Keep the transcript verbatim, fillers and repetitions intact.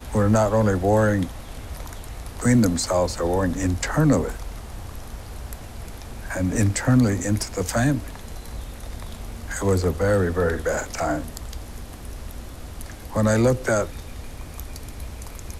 were not only warring between themselves, they're warring internally, and internally into the family. It was a very, very bad time. When I looked at